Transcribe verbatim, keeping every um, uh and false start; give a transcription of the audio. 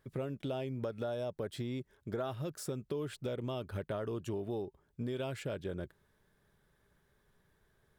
Frontline બદલાયા પછી ગ્રાહક સંતોષ દરમાં ઘટાડો જોવો નિરાશાજનક.